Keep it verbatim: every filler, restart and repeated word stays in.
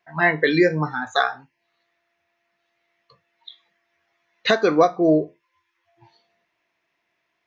แม่งเป็นเรื่องมหาศาลถ้าเกิดว่ากู